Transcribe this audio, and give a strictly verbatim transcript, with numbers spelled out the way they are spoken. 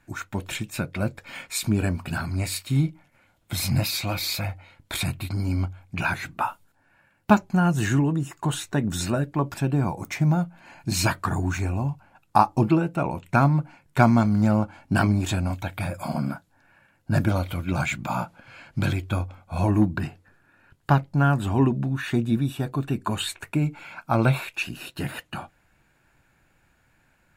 už po třicet let směrem k náměstí, vznesla se před ním dlažba. Patnáct žulových kostek vzlétlo před jeho očima, zakroužilo a odlétalo tam, kam měl namířeno také on. Nebyla to dlažba, byly to holuby. Patnáct holubů šedivých jako ty kostky a lehčích těchto.